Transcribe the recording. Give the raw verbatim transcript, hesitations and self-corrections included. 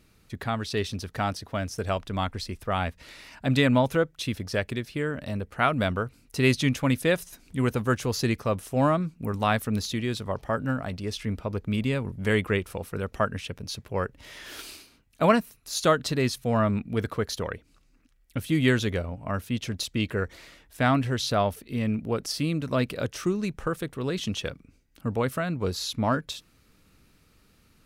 to Conversations of Consequence that help democracy thrive. I'm Dan Moulthrop, Chief Executive here and a proud member. Today's June twenty-fifth. You're with a virtual City Club forum. We're live from the studios of our partner, IdeaStream Public Media. We're very grateful for their partnership and support. I want to start today's forum with a quick story. A few years ago, our featured speaker found herself in what seemed like a truly perfect relationship. Her boyfriend was smart,